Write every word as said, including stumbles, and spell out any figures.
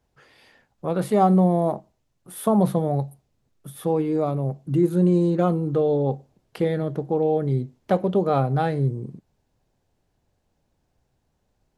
私、あの、そもそもそういうあのディズニーランド系のところに行ったことがないん